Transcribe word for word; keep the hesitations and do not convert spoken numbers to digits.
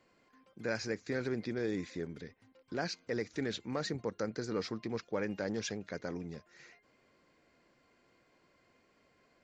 de las elecciones del veintiuno de diciembre, las elecciones más importantes de los últimos cuarenta años en Cataluña.